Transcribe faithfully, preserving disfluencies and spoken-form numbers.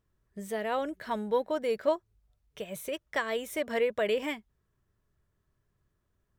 ज़रा उन खम्भों को देखो, कैसे काई से भरे पड़े हैं।